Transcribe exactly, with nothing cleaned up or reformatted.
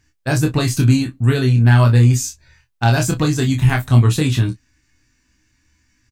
That's the place to be really nowadays. Uh, that's the place that you can have conversations.